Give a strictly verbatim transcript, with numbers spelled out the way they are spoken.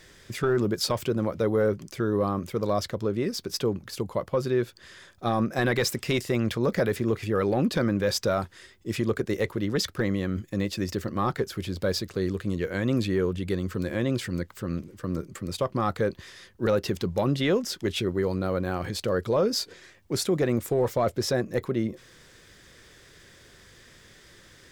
through, a little bit softer than what they were through um, through the last couple of years, but still still quite positive. Um, and I guess the key thing to look at, if you look, if you're a long-term investor, if you look at the equity risk premium in each of these different markets, which is basically looking at your earnings yield you're getting from the earnings from the from from the from the stock market relative to bond yields, which are, we all know are now historic lows, we're still getting four or five percent equity